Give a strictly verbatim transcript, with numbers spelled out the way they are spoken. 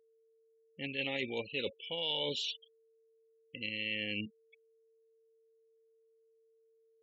and then I will hit a pause and